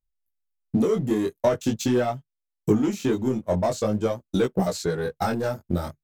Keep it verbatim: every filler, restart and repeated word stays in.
N'oge ọchịchị ya, Olusegun Obasanjo lekwasịrị anya na